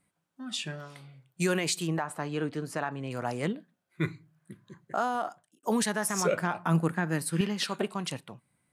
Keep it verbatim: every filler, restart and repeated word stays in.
Așa. Eu neștiind asta, el uitându-se la mine, eu la el. uh, omul și-a dat seama că a încurcat versurile și a oprit concertul.